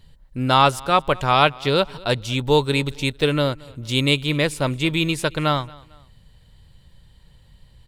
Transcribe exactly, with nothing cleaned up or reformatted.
Nazca पठार च अजीबो-गरीब चित्र न जि'नें गी में समझी बी निं सकनां!